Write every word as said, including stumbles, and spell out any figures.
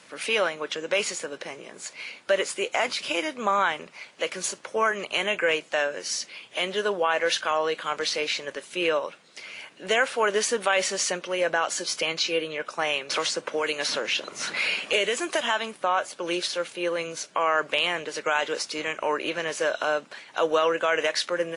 for feeling, which are the basis of opinions. But it's the educated mind that can support and integrate those into the wider scholarly conversation of the field. Therefore, this advice is simply about substantiating your claims or supporting assertions. It isn't that having thoughts, beliefs, or feelings are banned as a graduate student or even as a, a, a well-regarded expert in